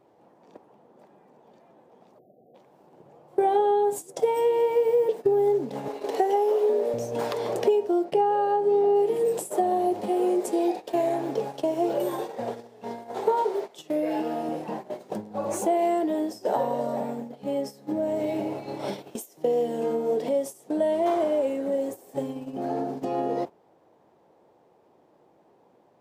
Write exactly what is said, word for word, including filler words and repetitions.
Frosted window panes, people gathered inside, painted candy cane on the tree. Santa's on his way, he's filled his sleigh with things.